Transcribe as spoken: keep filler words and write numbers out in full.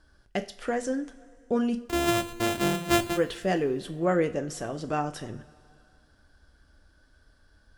At present, only two fellows worry themselves about him.